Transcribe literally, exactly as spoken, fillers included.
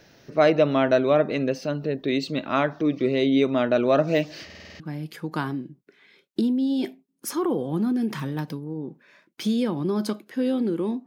Verify the modal verb in the sentence. तो इसमें are to जो है ये modal verb है. 과의 교감. 이미 서로 언어는 달라도 비언어적 표현으로